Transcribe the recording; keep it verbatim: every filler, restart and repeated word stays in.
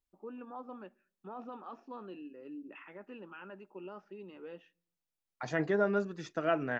كل معظم معظم اصلا ال- الحاجات اللي معانا دي كلها صين يا باشا. عشان كده الناس بتشتغلنا